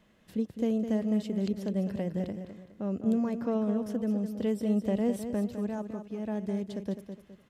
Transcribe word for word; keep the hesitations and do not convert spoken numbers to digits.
conflicte interne și de lipsă de încredere. Numai că, în loc să demonstreze interes pentru reapropierea de cetățeni,